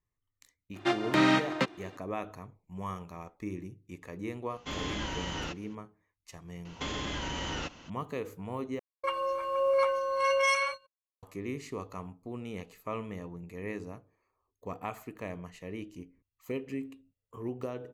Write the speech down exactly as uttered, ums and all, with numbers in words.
Ikulu mpya ya Kabaka Mwanga wa pili ikajengwa karibu kwenye kilima cha Mengo. Mwaka elfu moja mwakilishi wa kampuni ya kifalme ya Uingereza kwa Afrika ya Mashariki Frederick Lugard